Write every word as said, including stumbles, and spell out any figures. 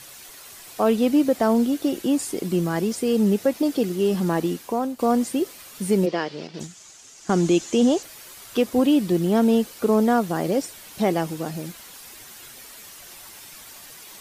और ये भी बताऊंगी कि इस बीमारी से निपटने के लिए हमारी कौन कौन सी जिम्मेदारियां हैं। हम देखते हैं कि पूरी दुनिया में कोरोना वायरस फैला हुआ है।